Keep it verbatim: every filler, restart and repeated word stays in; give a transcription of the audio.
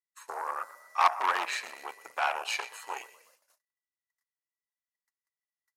for operation with the battleship fleet.